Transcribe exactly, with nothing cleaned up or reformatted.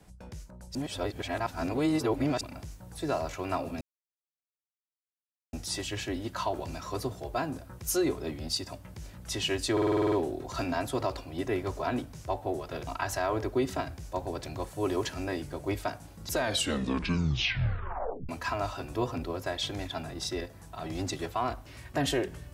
因为学校本身大盘的危机就明白呢。最早的时候呢，我们其实是依靠我们合作伙伴的自有的云系统，其实就很难做到统一的一个管理，包括我的 S L A 的规范，包括我整个服务流程的一个规范。在选择真实，我们看了很多很多在市面上的一些啊、呃、语音解决方案，但是